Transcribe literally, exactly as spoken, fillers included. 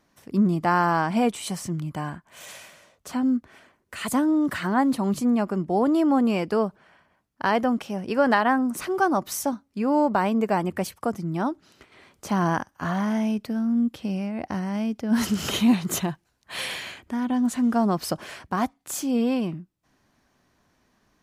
입니다. 해주셨습니다. 참 가장 강한 정신력은 뭐니 뭐니 해도 I don't care. 이거 나랑 상관없어. 요 마인드가 아닐까 싶거든요. 자, I don't care. I don't care. 자, 나랑 상관없어. 마치